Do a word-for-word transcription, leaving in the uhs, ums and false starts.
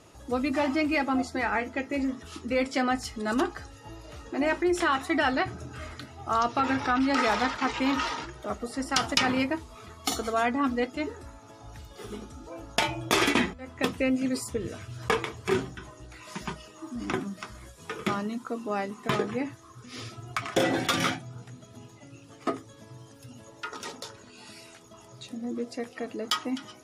वो भी गल जाएंगे। अब हम इसमें ऐड करते हैं डेढ़ चम्मच नमक। मैंने अपने हिसाब से डाला है, आप अगर कम या ज़्यादा खाते हैं तो आप उस हिसाब से डालिएगा। इसको दोबारा ढाँप देते हैं, करते हैं जी बिस्मिल्लाह। पानी को बॉयल तो आ गया। चलो भी चेक कर लेते हैं।